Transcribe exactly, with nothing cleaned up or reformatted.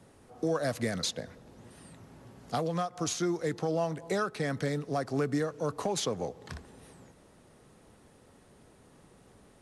or Afghanistan. I will not pursue a prolonged air campaign like Libya or Kosovo.